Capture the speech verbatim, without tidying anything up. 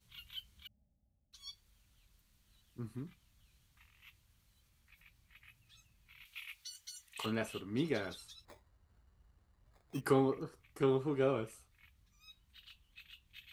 Ujú. Con las hormigas. ¿Y cómo, cómo jugabas?